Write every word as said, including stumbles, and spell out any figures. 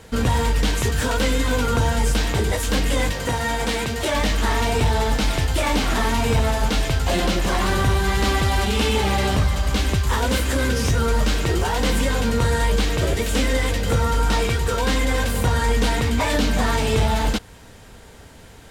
Back, so cover your eyes and let's forget that and get higher, get higher and higher. Out of control, you're out of your mind, but if you let go, are you going to find an empire?